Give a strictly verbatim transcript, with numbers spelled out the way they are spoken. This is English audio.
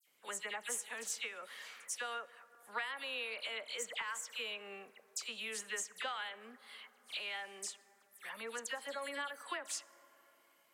was in episode two. So Rami is asking to use this gun, and Rami was definitely not equipped.